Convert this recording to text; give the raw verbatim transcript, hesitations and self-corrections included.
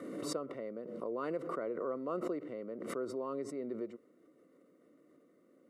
sum payment, a line of credit, or a monthly payment for as long as the individual